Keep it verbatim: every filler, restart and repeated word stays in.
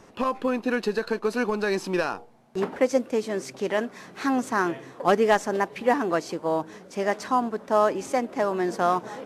파워포인트를 제작할 것을 권장했습니다. 이 프레젠테이션 스킬은 항상 어디 가서나 필요한 것이고 제가 처음부터 이 센터에 오면서